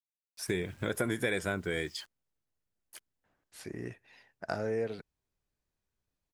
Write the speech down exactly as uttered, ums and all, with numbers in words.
Sí, bastante interesante, de hecho. Sí. A ver,